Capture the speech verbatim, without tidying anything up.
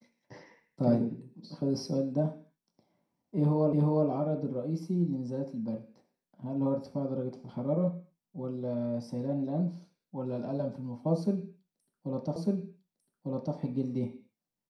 طيب، خد السؤال ده. ايه هو ايه هو العرض الرئيسي لنزلات البرد؟ هل هو ارتفاع درجة الحرارة، ولا سيلان الأنف، ولا الألم في المفاصل، ولا تفصل، ولا الطفح الجلدي؟